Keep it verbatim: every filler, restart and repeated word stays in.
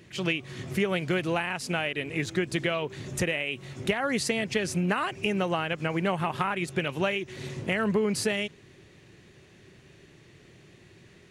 Actually feeling good last night and is good to go today. Gary Sanchez not in the lineup. Now we know how hot he's been of late. Aaron Boone saying